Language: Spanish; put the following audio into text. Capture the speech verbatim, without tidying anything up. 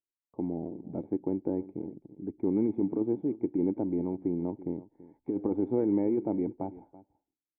como darse cuenta de que, de que uno inició un proceso y que tiene también un fin, ¿no? Que, que el proceso del medio también pasa.